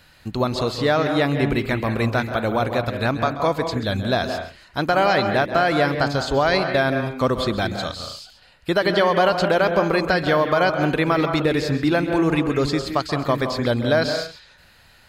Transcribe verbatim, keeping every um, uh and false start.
Bantuan sosial yang diberikan pemerintah kepada warga terdampak covid sembilan belas, antara lain data yang tak sesuai dan korupsi bansos. Kita ke Jawa Barat, saudara. Pemerintah Jawa Barat menerima lebih dari sembilan puluh ribu dosis vaksin covid sembilan belas